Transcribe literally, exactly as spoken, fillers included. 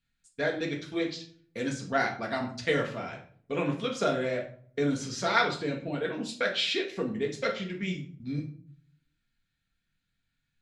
that nigga twitched and it's a wrap. Like, I'm terrified. But on the flip side of that, in a societal standpoint, they don't expect shit from you. They expect you to be